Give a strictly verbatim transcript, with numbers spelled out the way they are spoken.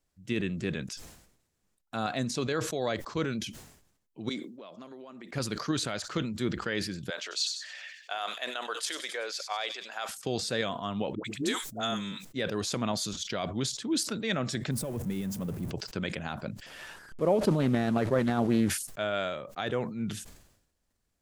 did and didn't. Uh, and so therefore I couldn't, we, well, number one, because of the crew size, couldn't do the craziest adventures. Um, and number two, because I didn't have full say on, on what we could do. Um, yeah, there was someone else's job who was, who was, you know, to consult with me and some other people to, to make it happen. But ultimately, man, like right now we've, uh, I don't,